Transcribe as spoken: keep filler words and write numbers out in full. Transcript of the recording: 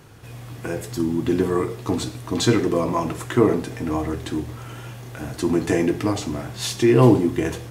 have to deliver a considerable amount of current in order to, uh, to maintain the plasma. Still you get